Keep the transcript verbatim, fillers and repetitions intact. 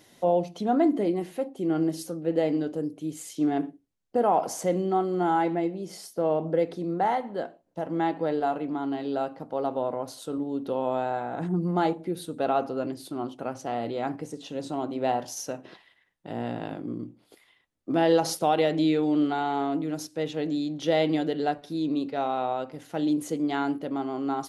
Ultimamente in effetti non ne sto vedendo tantissime, però se non hai mai visto Breaking Bad, per me quella rimane il capolavoro assoluto, e mai più superato da nessun'altra serie, anche se ce ne sono diverse. Ehm, Beh, è la storia di una, di una specie di genio della chimica che fa l'insegnante ma non ha